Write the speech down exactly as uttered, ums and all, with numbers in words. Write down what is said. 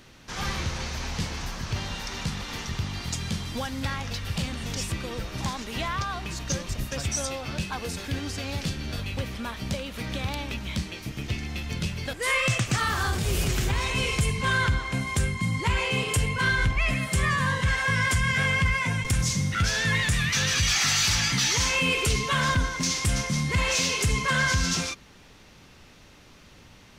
One night in a disco on the outskirts of Frisco, I was cruising with my favorite gang. The they call me Lady Bomb, Lady Bomb, it's alright. Lady Bomb, Lady Bomb.